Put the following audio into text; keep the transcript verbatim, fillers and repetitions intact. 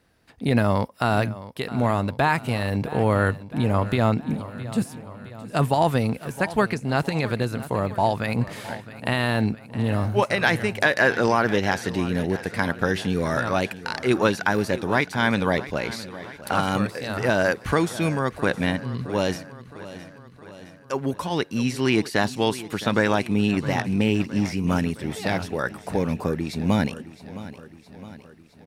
you know, uh, get more on the back end or, you know, be on, you know, just evolving. Sex work is nothing if it isn't for evolving. And, you know. Well, and I think a, a lot of it has to do, you know, with the kind of person you are. Like, it was, I was at the right time in the right place. Um, uh, prosumer equipment was, we'll call it easily accessible for somebody like me that made easy money through sex work, quote unquote, easy money.